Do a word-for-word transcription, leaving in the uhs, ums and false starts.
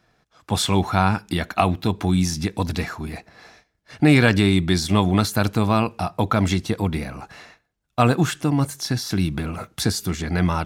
Poslouchá, jak auto po jízdě oddechuje. Nejraději by znovu nastartoval a okamžitě odjel. Ale už to matce slíbil, přestože nemá